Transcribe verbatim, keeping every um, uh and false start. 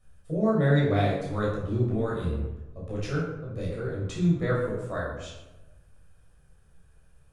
Four merry wags were at the Blue Boar Inn, a butcher, a baker, and two barefoot friars.